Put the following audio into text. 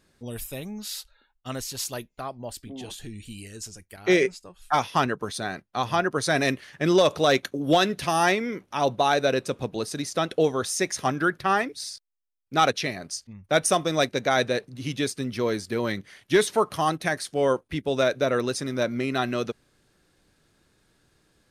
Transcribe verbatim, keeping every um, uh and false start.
things, and it's just like that must be just who he is as a guy it, and stuff. A hundred percent, a hundred percent. And and look, like one time I'll buy that it's a publicity stunt. Over six hundred times, not a chance. Mm. That's something like the guy that he just enjoys doing. Just for context, for people that that are listening that may not know the